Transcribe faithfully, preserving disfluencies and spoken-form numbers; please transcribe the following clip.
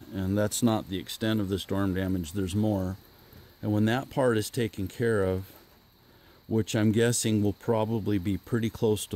And that's not the extent of the storm damage. There's more. And when that part is taken care of, which I'm guessing will probably be pretty close to